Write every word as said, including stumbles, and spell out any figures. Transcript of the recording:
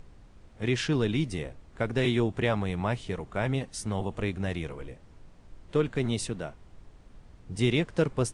Решила Лидия, когда ее упрямые махи руками снова проигнорировали. Только не сюда. Директор постоянно